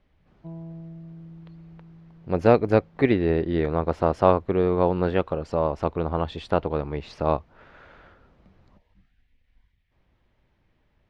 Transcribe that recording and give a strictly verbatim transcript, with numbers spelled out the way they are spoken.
まあ、ざ、ざっくりでいいよ。なんかさ、サークルが同じやからさ、サークルの話したとかでもいいしさ。